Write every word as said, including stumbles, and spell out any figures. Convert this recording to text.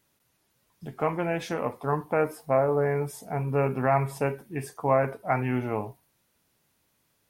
The combination of trumpets, violins and the drum set is quite unusual.